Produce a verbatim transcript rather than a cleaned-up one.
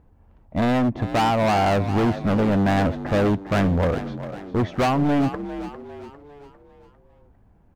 and to finalize recently announced trade frameworks. We strongly